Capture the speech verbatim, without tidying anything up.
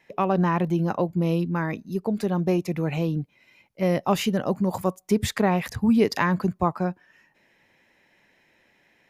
alle nare dingen ook mee, maar je komt er dan beter doorheen. Uh, als je dan ook nog wat tips krijgt hoe je het aan kunt pakken.